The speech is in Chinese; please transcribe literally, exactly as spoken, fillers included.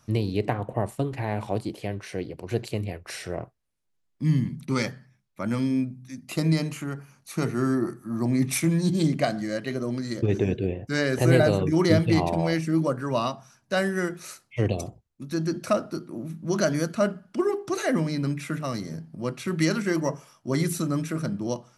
那一大块儿分开好几天吃，也不是天天吃。嗯，对，反正呃天天吃确实容易吃腻，感觉这个东西。对对对，对，它虽然那个比榴莲被称为较水果之王，但是是的。这这它的我感觉它不是不太容易能吃上瘾。我吃别的水果，我一次能吃很多，